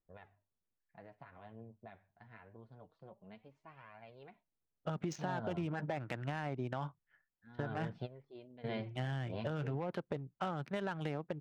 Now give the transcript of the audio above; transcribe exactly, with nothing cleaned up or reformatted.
แบบอาจจะสั่งเป็นแบบอาหารดูสนุกสนุกในพิซซ่าอะไรอย่างนี้ไหมเออพิซเออซ่าก็ดีมันแบ่งกันง่ายดีเนาะเออใช่ไหมเป็นชิ้นชิ้นไปเลยเป็นง่ายอย่างเงี้ยเออหรือว่าจะเป็นเออเนี่ยลังเลว่าเป็น